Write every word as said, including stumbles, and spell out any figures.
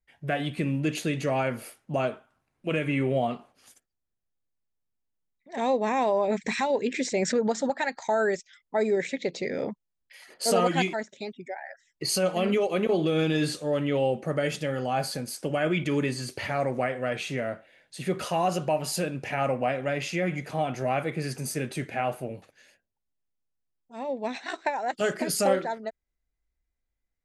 that you can literally drive like whatever you want. Oh wow. How interesting. So what so what kind of cars are you restricted to? Or like So what kind of you cars can't you So drive? on hmm your on your learners or on your probationary license, the way we do it is is power to weight ratio. So if your car's above a certain power to weight ratio, you can't drive it because it's considered too powerful. Oh wow. So That's that's so so I've never